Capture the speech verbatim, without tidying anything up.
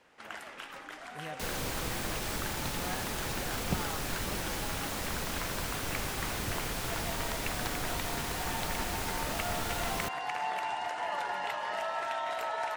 We have